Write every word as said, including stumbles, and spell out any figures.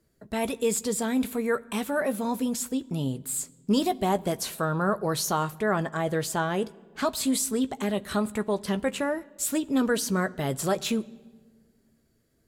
Bed is designed for your ever-evolving sleep needs. Need a bed that's firmer or softer on either side? Helps you sleep at a comfortable temperature? Sleep Number smart beds let you